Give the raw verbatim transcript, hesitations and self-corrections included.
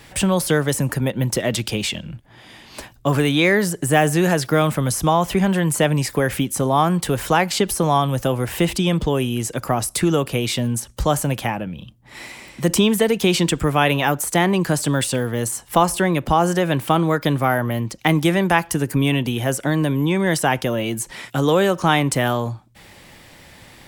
exceptional service and commitment to education. Over the years, Zazu has grown from a small three hundred seventy square feet salon to a flagship salon with over fifty employees across two locations, plus an academy. The team's dedication to providing outstanding customer service, fostering a positive and fun work environment, and giving back to the community has earned them numerous accolades, a loyal clientele,